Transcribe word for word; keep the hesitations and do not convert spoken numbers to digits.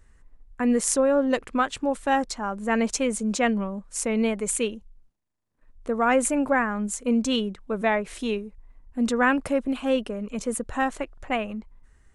and the soil looked much more fertile than it is in general so near the sea. The rising grounds, indeed, were very few, and around Copenhagen it is a perfect plain,